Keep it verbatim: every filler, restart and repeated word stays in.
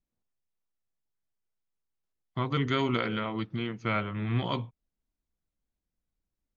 فاضل جولة أو اتنين فعلا، والنقط